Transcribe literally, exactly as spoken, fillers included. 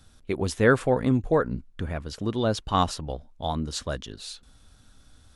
It was therefore important to have as little as possible on the sledges.